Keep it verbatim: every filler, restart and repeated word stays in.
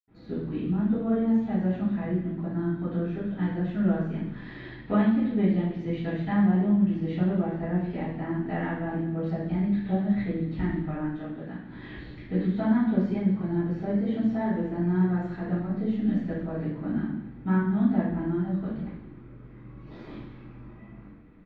سوگویی من دوباره از که ازشون خرید میکنم، خدا رو شکر ازشون راضیم. با اینکه تو برجم ریزش داشتم ولی اون ریزش ها رو برطرف کردم. در اولین فرصت یعنی تو تایم خیلی کمی کار انجام دادم. به دوستانم توصیه میکنم به سایتشون سر بزنن و از خدماتشون استفاده کنن. ممنون. در پناه خدا.